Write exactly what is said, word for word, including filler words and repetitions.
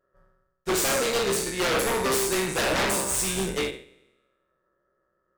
There's something in this video, it's one of those things that once it's seen, it